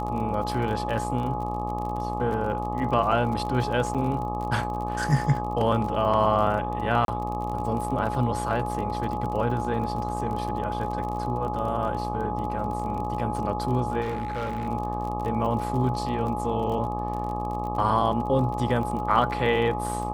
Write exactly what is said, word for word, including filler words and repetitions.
natürlich essen. Ich will überall mich durchessen. Und äh, ja, ansonsten einfach nur Sightseeing. Ich will die Gebäude sehen, ich interessiere mich für die Architektur da, ich will die ganzen, die ganze Natur sehen können, den Mount Fuji und so. Um, und die ganzen Arcades,